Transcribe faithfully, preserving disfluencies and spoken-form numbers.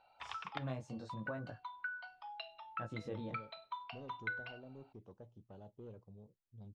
Una de ciento cincuenta. Así sería. Pero, bueno, tú estás hablando que toca equipar la piedra, como no,